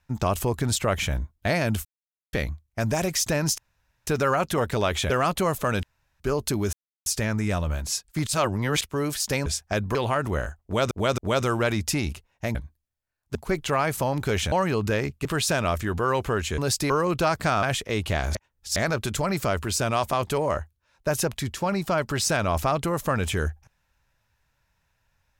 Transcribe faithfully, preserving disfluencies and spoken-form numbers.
thoughtful construction, and f***ing. And that extends to their outdoor collection. Their outdoor furniture, built to withstand the elements, features rust-proof stainless at Brill Hardware, weather, weather, weather-ready teak, and the quick-dry foam cushion. Memorial Day, get percent off your Burrow purchase. List burrow dot com slash A C A S T and up to twenty-five percent off outdoor. That's up to twenty-five percent off outdoor furniture.